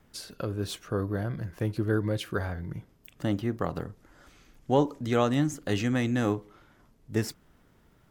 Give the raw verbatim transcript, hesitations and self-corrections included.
of this program, and thank you very much for having me. Thank you, brother. Well, dear audience, as you may know, this